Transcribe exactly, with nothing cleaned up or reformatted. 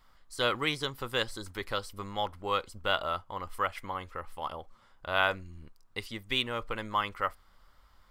So reason for this is because the mod works better on a fresh Minecraft file. Um, if you've been opening Minecraft